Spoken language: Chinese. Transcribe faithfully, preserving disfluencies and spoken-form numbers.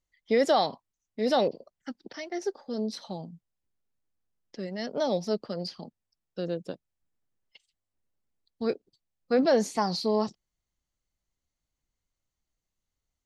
有一种有一种，它它应该是昆虫，对，那那种是昆虫，对对对。我我原本想说